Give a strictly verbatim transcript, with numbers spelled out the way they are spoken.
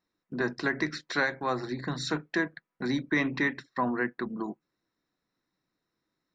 The athletics track was reconstructed, repainted from red to blue.